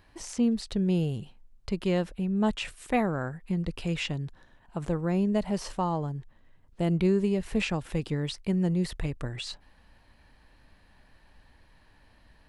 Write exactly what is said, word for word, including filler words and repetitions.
This seems to me to give a much fairer indication of the rain that has fallen than do the official figures in the newspapers.